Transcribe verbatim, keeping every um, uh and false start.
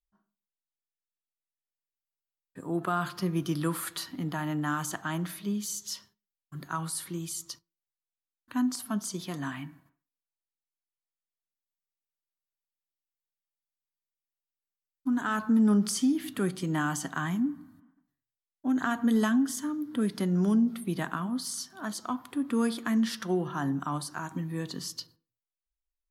Beobachte, wie die Luft in deine Nase einfließt und ausfließt, ganz von sich allein. Und atme nun tief durch die Nase ein und atme langsam durch den Mund wieder aus, als ob du durch einen Strohhalm ausatmen würdest.